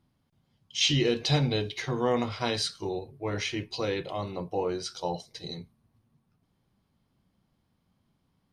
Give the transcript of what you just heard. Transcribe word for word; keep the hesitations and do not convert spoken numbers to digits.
She attended Corona High School, where she played on the boys' golf team.